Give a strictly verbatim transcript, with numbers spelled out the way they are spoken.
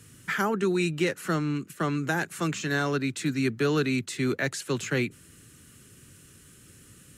how do we get from from that functionality to the ability to exfiltrate